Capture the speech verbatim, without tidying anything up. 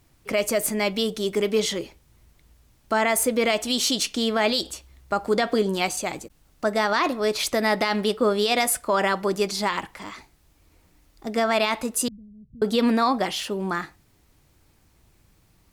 Прекратятся набеги и грабежи. Пора собирать вещички и валить, покуда пыль не осядет. Поговаривают, что на дамбе Гувера скоро будет жарко. Говорят, о тебе много шума.